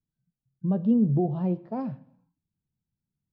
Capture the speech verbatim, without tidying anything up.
maging buhay ka.